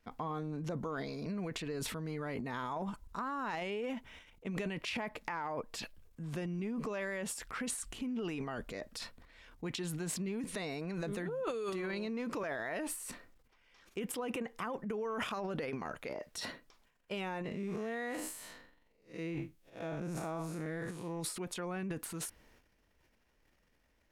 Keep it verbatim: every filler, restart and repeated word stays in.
on the brain, which it is for me right now, I am going to check out the new Glarus Christkindly Market, which is this new thing that they're Ooh. doing in New Glarus. It's like an outdoor holiday market. And uh, Switzerland, it's this